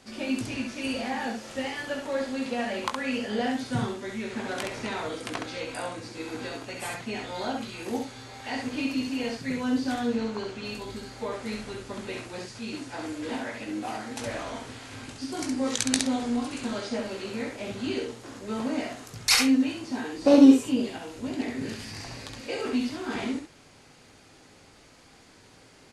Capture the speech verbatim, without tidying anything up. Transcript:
K T T S, and of course we've got a free lunch song for you coming up next hour. Listen to Jake Owens do Don't Think I Can't Love You. As the K T T S free lunch song, you will be able to score free food from Big Whiskey's American Bar and Grill. Just listen for free songs and won't be college seven when you hear, and you will win. In the meantime, speaking of winners, it would be time